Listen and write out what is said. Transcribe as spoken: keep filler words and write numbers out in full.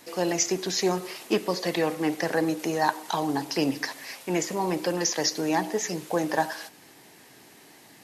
de la institución y posteriormente remitida a una clínica. En este momento nuestra estudiante se encuentra